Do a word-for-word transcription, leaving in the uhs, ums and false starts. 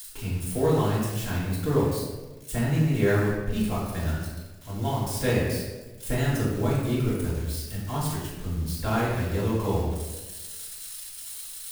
came four lines of Chinese girls, fanning the air with peacock fans on long stays. Fans of white egret feathers and ostrich plumes dyed a yellow gold.